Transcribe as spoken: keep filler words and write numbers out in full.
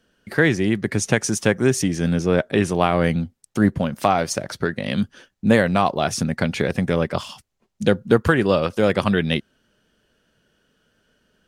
crazy because Texas Tech this season is is allowing three point five sacks per game. And they are not last in the country. I think they're like a they're they're pretty low. They're like one hundred eight.